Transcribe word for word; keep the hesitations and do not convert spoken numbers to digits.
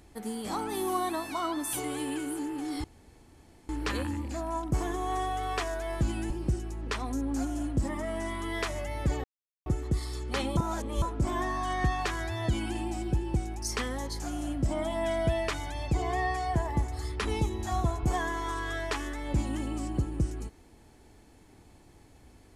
The only one I wanna see. Ain't nobody know me better. Ain't nobody touch me better. Ain't nobody.